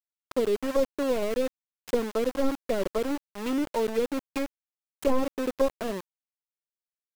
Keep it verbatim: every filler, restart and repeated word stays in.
खरेदी वस्तूवर शंभर gram Cadbury mini Oreo biscuit चार तुडको एम